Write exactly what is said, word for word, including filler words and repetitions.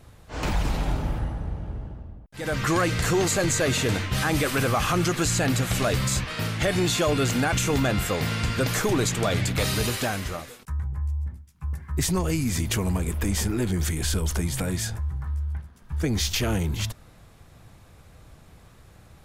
Get a great cool sensation and get rid of one hundred percent of flakes. Head and Shoulders Natural Menthol, the coolest way to get rid of dandruff. It's not easy trying to make a decent living for yourself these days. Things changed.